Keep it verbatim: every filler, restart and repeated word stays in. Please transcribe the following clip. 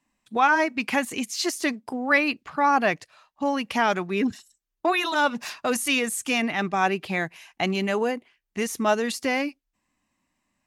Why? Because it's just a great product. Holy cow, do we, we love Osea's skin and body care. And you know what? This Mother's Day,